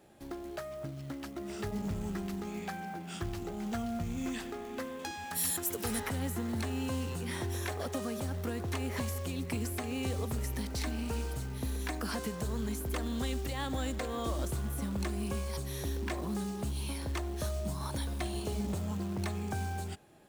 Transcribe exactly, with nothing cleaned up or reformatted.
З тобою на край землі, готова я пройти, хай скільки сил вистачить. Кохати до нестями, прямо й до сонця ми.